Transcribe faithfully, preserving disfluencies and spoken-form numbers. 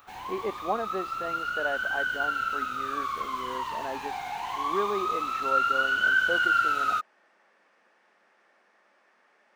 It's one of those things that I've, I've done for years and years, and I just really enjoy going and focusing in